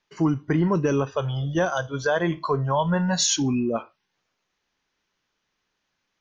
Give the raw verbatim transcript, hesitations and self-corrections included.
Fu il primo della famiglia ad usare il cognomen Sulla.